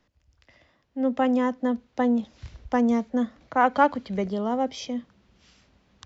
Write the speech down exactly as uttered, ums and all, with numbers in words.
ну понятно поня- понятно а как у тебя дела вообще